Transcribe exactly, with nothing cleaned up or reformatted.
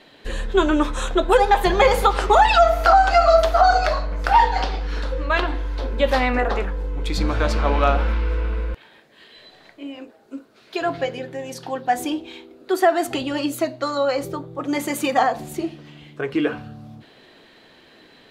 No, no, no, no pueden hacerme eso. ¡Ay, los odio, los odio! ¡Suéltame! Bueno, yo también me retiro. Muchísimas gracias, abogada. Eh, quiero pedirte disculpas, ¿sí? Tú sabes que yo hice todo esto por necesidad, ¿sí? Tranquila.